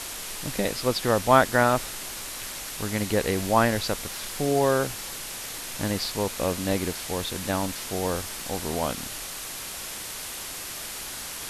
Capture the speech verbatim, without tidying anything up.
Okay, so let's do our black graph. We're going to get a y-intercept of four and a slope of negative four, so down four over one.